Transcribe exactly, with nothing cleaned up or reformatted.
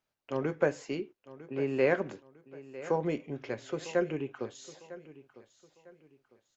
Dans le passé, les lairds formaient une classe sociale de l'Écosse.